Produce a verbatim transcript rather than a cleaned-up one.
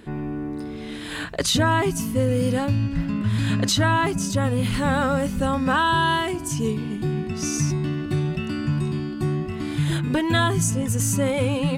I tried to fill it up, I tried to drown it out with all my tears, but now this is the same.